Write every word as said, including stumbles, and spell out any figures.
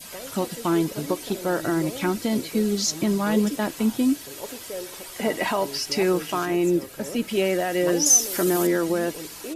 difficult to find a bookkeeper or an accountant who's in line with that thinking? It helps to find a C P A that is familiar with